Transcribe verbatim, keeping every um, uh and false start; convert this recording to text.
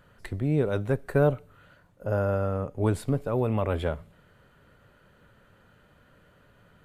كبير. أتذكر آه ويل سميث أول مرة جاء